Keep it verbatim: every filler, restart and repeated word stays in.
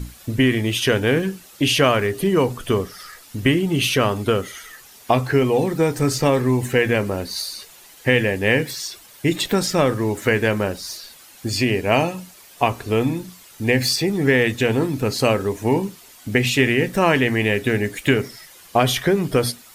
Bir nişanı, işareti yoktur. Bir nişandır. Akıl orada tasarruf edemez. Hele nefs hiç tasarruf edemez. Zira aklın, nefsin ve canın tasarrufu beşeriyet alemine dönüktür. Aşkın tas